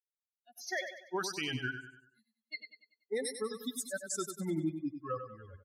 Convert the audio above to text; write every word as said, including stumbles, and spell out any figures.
That's true. Or standard. And it really keeps episodes coming weekly throughout the year like